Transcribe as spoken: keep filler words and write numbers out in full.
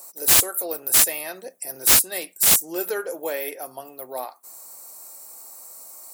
the circle in the sand, and the snake slithered away among the rocks.